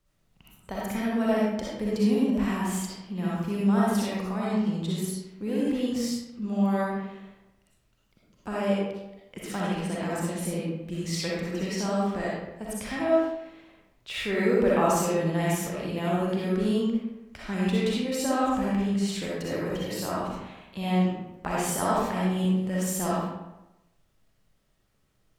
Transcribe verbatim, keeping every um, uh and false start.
That's kind of what I've been doing in the past, you know, a few months during quarantine, just really being more by, it's funny because like I was going to say being strict with yourself, but that's kind of true, but also in a nice way, you know, like you're being kinder to yourself by being stricter with yourself. And by self, I mean the self